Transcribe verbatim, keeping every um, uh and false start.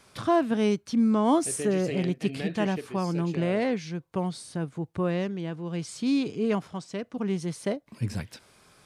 Votre œuvre est immense, elle est écrite à la fois en anglais, je pense à vos poèmes et à vos récits, et en français pour les essais. Exact.